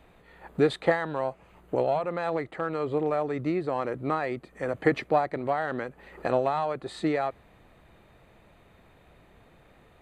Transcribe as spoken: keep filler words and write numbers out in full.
This camera will automatically turn those little L E Ds on at night in a pitch black environment and allow it to see out